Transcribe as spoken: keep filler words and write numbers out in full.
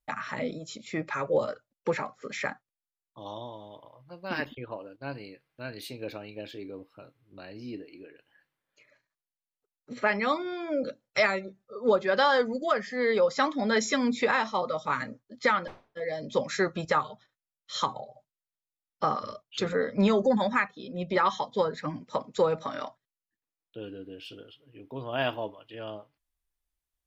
还一起去爬过不少次山。哦，那那还挺好的。嗯、那你那你性格上应该是一个很蛮毅的一个人。反正，哎呀，我觉得如果是有相同的兴趣爱好的话，这样的人总是比较好。呃，就是你有共同话题，你比较好做成朋作为朋友。对对对，是的，是的，有共同爱好嘛，这样